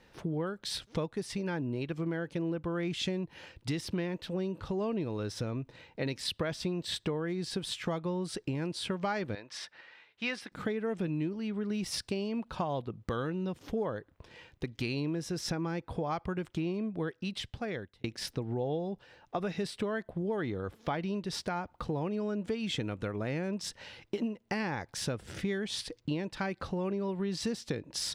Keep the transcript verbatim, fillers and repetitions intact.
works focusing on Native American liberation, dismantling colonialism, and expressing stories of struggles and survivance. He is the creator of a newly released game called Burn the Fort. The game is a semi-cooperative game where each player takes the role of a historic warrior fighting to stop colonial invasion of their lands in acts of fierce anti-colonial resistance